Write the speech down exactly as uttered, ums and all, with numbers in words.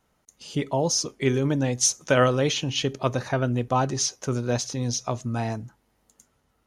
He also illuminates the relationship of the heavenly bodies to the destinies of man.